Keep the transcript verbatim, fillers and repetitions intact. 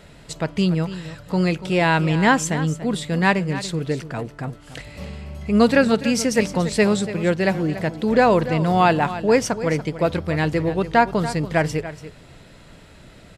Patiño, con el que amenazan incursionar en el sur del Cauca. En otras noticias, el Consejo Superior de la Judicatura ordenó a la jueza cuarenta y cuatro penal de Bogotá concentrarse